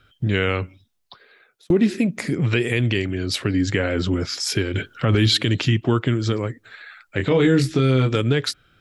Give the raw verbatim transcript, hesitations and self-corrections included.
Yeah. So what do you think the end game is for these guys with Sid? Are they just going to keep working? Is it like, like, oh, here's the the next